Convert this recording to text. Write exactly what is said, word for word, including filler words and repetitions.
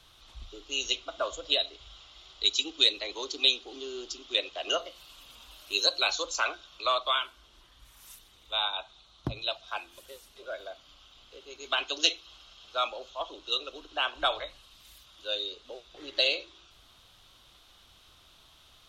Từ khi dịch bắt đầu xuất hiện thì, thì chính quyền thành phố Hồ Chí Minh cũng như chính quyền cả nước ấy, thì rất là sốt sắng, lo toan và thành lập hẳn một cái, cái gọi là cái, cái, cái ban chống dịch do một ông phó thủ tướng là Vũ Đức Đam đứng đầu đấy, rồi Bộ Y tế